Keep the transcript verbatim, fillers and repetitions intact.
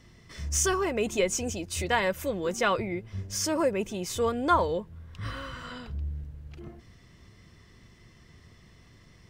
社会媒体的兴起取代了父母的教育，社会媒体说 no。